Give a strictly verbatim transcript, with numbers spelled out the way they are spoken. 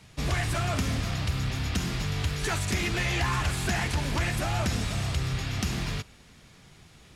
Just keep me out of sight, winter.